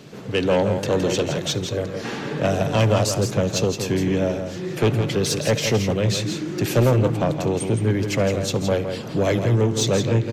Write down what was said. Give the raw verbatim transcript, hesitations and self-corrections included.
Very long until there's elections there. Uh, I'm asking the council to uh, put in place extra monies to fill in the potholes, but maybe try in some way widen the road slightly.